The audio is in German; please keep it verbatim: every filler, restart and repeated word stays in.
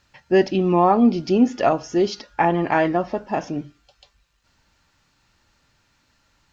wird ihm morgen die Dienstaufsicht einen Einlauf verpassen.